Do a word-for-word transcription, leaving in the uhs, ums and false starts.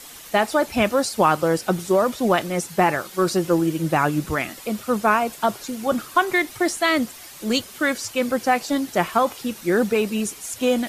That's why Pampers Swaddlers absorbs wetness better versus the leading value brand and provides up to one hundred percent leak-proof skin protection to help keep your baby's skin